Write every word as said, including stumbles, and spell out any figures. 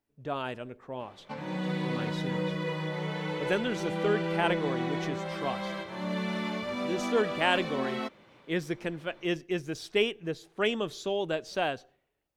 died on the cross for my sins. But then there's the third category, which is trust. This third category is the conf- is, is the state, this frame of soul that says,